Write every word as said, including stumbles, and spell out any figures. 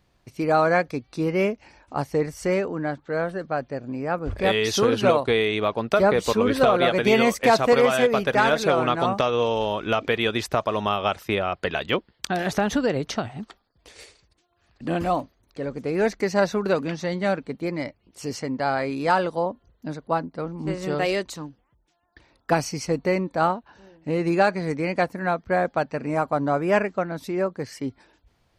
Decir ahora que quiere hacerse unas pruebas de paternidad, pues qué absurdo. Eso es lo que iba a contar, qué que absurdo. Por lo visto habría lo que pedido que esa prueba de paternidad, según ¿no? ha contado la periodista Paloma García Pelayo. Está en su derecho, ¿eh? No, no, que lo que te digo es que es absurdo que un señor que tiene sesenta y algo, no sé cuántos, muchos, sesenta y ocho, casi setenta, eh, diga que se tiene que hacer una prueba de paternidad cuando había reconocido que sí.